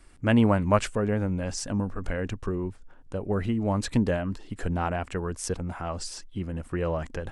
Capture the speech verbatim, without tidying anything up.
Many went much further than this and were prepared to prove that were he once condemned, he could not afterwards sit in the House, even if re-elected.